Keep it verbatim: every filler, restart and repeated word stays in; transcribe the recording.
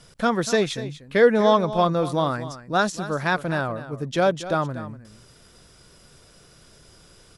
Conversation, carried along upon those lines, lasted for half an hour, with the judge dominating.